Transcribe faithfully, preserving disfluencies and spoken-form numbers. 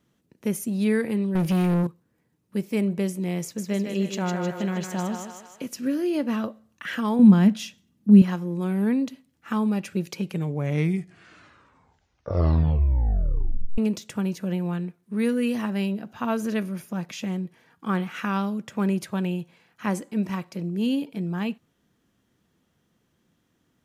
this year in review within business, within H R, within ourselves, it's really about how much we have learned, how much we've taken away. Um. Into twenty twenty-one, really having a positive reflection on how twenty twenty has impacted me and my